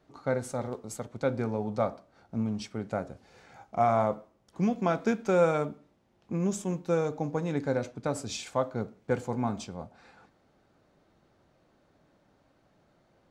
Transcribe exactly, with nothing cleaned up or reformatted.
care s-ar putea de lăudat în municipalitate. Cu mult mai atât, nu sunt companiile care aș putea să-și facă performant ceva.